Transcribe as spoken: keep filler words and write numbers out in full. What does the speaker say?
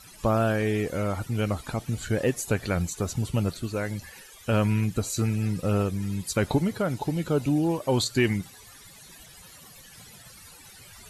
bei, äh, hatten wir noch Karten für Elsterglanz. Das muss man dazu sagen. Ähm, das sind ähm, zwei Komiker, ein Komiker-Duo aus dem